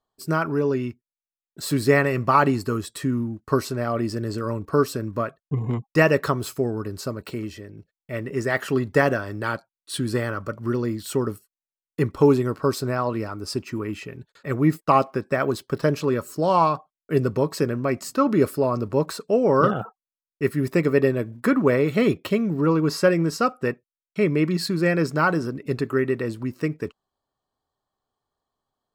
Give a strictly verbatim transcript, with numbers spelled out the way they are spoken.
it's not really Susanna embodies those two personalities and is her own person, but mm-hmm. Detta comes forward in some occasion and is actually Detta and not Susanna, but really sort of imposing her personality on the situation. And we've thought that that was potentially a flaw in the books, and it might still be a flaw in the books. Or yeah. if you think of it in a good way, hey, King really was setting this up that, hey, maybe Susanna is not as integrated as we think that.